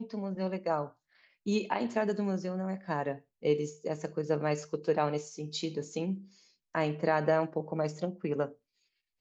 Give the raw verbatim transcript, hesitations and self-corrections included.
muito museu legal. E a entrada do museu não é cara. Eles, essa coisa mais cultural nesse sentido, assim, a entrada é um pouco mais tranquila.